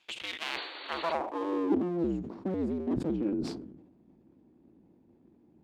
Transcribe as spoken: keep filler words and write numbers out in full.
Crazy messages.